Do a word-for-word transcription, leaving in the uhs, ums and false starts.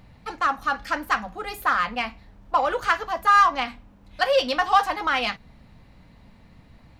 ทำตามความคำสั่งของผู้โดยสารไงบอกว่าลูกค้าคือพระเจ้าไงแล้วที่อย่างนี้มาโทษฉันทำไมอ่ะ